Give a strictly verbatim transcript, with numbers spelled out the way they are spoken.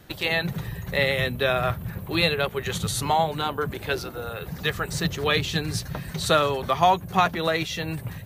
weekend, and uh, we ended up with just a small number because of the different situations. So the hog population